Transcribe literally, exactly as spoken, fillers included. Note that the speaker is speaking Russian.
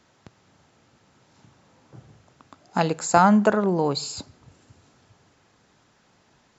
александр лось